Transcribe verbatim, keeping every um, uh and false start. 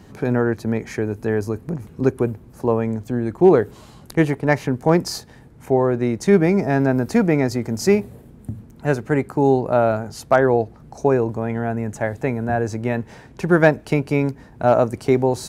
in order to make sure that there's liquid, liquid flowing through the cooler. Here's your connection points for the tubing, and then the tubing, as you can see, has a pretty cool uh, spiral coil going around the entire thing, and that is again to prevent kinking uh, of the cables.